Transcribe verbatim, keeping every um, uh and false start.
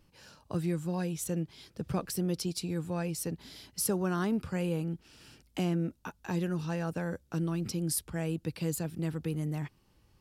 of your voice and the proximity to your voice. And so when I'm praying, um, I don't know how other anointings pray because I've never been in their